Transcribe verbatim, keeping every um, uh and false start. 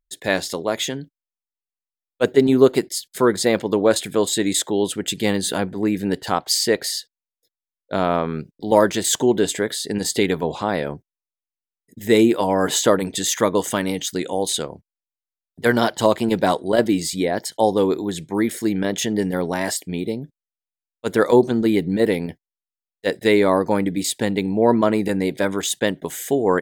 this past election. But then you look at, for example, the Westerville City Schools, which again is, I believe, in the top six um, largest school districts in the state of Ohio. They are starting to struggle financially also. They're not talking about levies yet, although it was briefly mentioned in their last meeting, but they're openly admitting that they are going to be spending more money than they've ever spent before